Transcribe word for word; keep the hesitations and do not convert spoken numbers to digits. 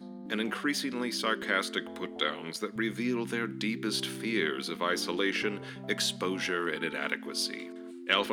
and increasingly sarcastic put-downs that reveal their deepest fears of isolation, exposure, and inadequacy. Alpha